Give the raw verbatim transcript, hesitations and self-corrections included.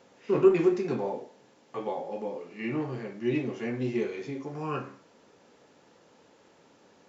no don't even think about about about you know building a family here I say come on